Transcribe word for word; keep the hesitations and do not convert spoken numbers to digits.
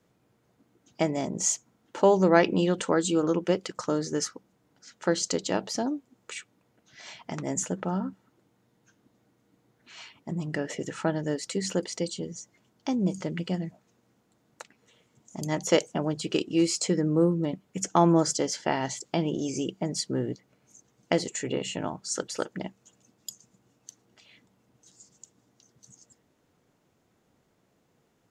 and then pull the right needle towards you a little bit to close this first stitch up some, and then slip off, and then go through the front of those two slip stitches and knit them together. And that's it. And once you get used to the movement, it's almost as fast and easy and smooth as a traditional slip slip knit.